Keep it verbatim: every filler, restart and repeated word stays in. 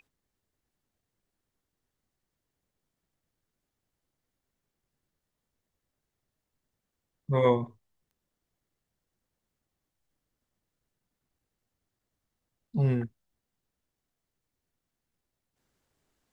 اه. امم.